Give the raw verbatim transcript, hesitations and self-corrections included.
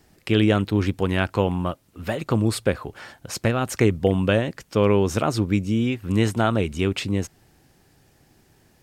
Kilian túži po nejakom veľkom úspechu, speváckej bombe, ktorú zrazu vidí v neznámej dievčine.